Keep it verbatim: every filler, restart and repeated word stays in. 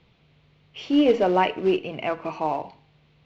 He is a lightweight in alcohol.